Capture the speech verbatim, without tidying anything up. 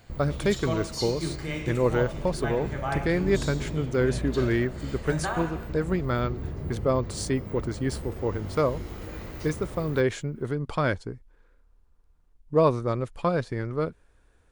I have taken this course in order, if possible, to gain the attention of those who believe that the principle that every man is bound to seek what is useful for himself is the foundation of impiety, rather than of piety and virtue.